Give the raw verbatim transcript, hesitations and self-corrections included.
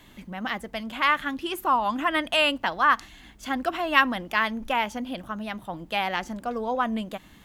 ถึงแม้มันอาจจะเป็นแค่ครั้งที่สองเท่านั้นเองแต่ว่าฉันก็พยายามเหมือนกันแกฉันเห็นความพยายามของแกแล้วฉันก็รู้ว่าวันหนึ่งแก